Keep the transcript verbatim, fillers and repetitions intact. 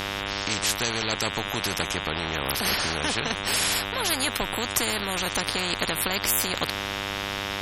I cztery lata pokuty takie pani miała w takim razie? Może nie pokuty, może takiej refleksji, od